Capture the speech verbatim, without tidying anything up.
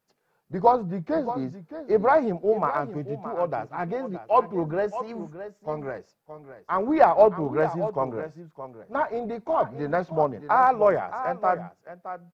Because the case because is the case Ibrahim Omar and twenty-two others against the All Progressive Congress. Congress. And we are All Progressive Congress. Congress. Now in the court the next morning, our lawyers entered, entered